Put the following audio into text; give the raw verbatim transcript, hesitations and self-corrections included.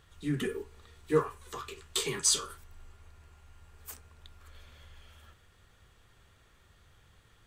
You do. You're a fucking cancer.